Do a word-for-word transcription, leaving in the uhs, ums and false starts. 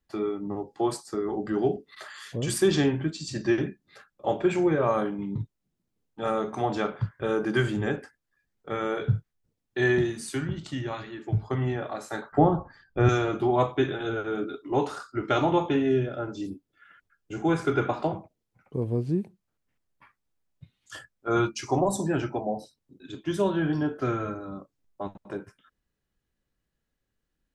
de nos postes au bureau. Tu Ouais. sais, j'ai une petite idée. On peut jouer à une, euh, comment dire, euh, des devinettes. Euh, et celui qui arrive au premier à cinq points, euh, doit payer, euh, l'autre, le perdant doit payer un dîner. Du coup, est-ce que tu es partant? Bah, vas-y. Euh, tu commences ou bien je commence? J'ai plusieurs devinettes euh, en tête.